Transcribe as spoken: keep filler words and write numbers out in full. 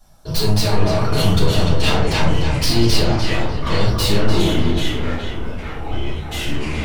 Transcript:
增加了更多的弹弹机甲和铁路。